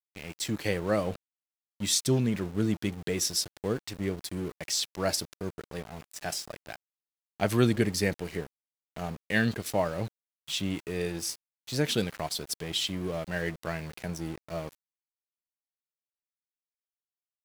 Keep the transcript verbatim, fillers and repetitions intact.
a two K row, you still need a really big base of support to be able to express appropriately on a test like that. I have a really good example here. Um, Erin Cafaro, she is, she's actually in the CrossFit space. She uh, married Brian McKenzie of